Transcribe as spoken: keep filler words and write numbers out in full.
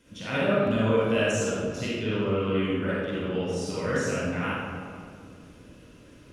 which I don't know if that's a particularly reputable source. I'm not